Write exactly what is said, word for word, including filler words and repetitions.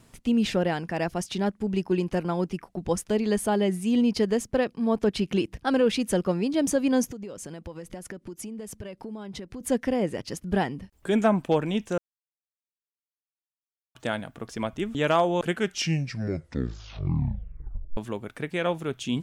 timișorean, care a fascinat publicul internautic cu postările sale zilnice despre motociclit. Am reușit să-l convingem să vină în studio să ne povestească puțin despre cum a început să creeze acest brand. Când am pornit, șapte ani aproximativ, erau, cred că cinci motovlogări, cred că erau vreo cinci.